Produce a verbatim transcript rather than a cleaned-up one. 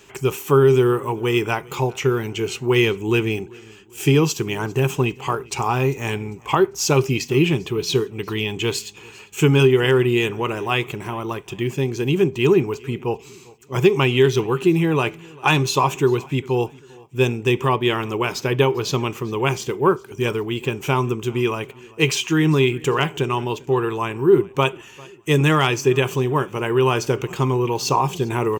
the further away that culture and just way of living feels to me. I'm definitely part Thai and part Southeast Asian to a certain degree, and just familiarity and what I like and how I like to do things, and even dealing with people. I think my years of working here, like I am softer with people than they probably are in the West. I dealt with someone from the West at work the other week and found them to be like extremely direct and almost borderline rude. But in their eyes, they definitely weren't. But I realized I've become a little soft in how to